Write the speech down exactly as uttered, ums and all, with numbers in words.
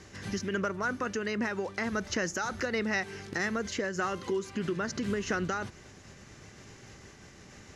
जिसमें number one पर जो नेम है वो अहमद शहजाद का नेम है। अहमद शहजाद को उसकी डोमेस्टिक में शानदार